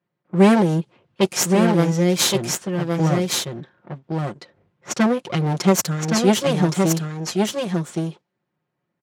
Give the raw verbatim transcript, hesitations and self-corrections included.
really externalization, externalization of blood. Stomach and intestines Stomach usually and healthy. Intestines usually healthy.